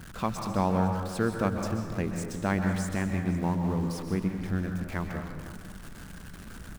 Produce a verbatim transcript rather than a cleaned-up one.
Cost a dollar, served on tin plates to diners standing in long rows waiting turn at the counter.